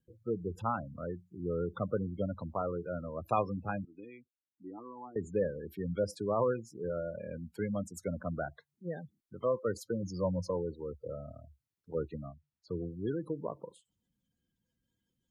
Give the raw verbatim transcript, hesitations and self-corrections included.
for the time, right? Your company is going to compile it, I don't know, a thousand times a day. The R O I is there. If you invest two hours, uh, in three months, it's going to come back. Yeah. Developer experience is almost always worth uh, working on. So really cool blog post.